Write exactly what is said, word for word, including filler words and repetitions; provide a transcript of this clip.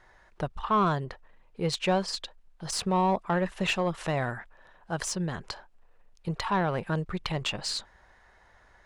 The pond is just a small artificial affair of cement, entirely unpretentious.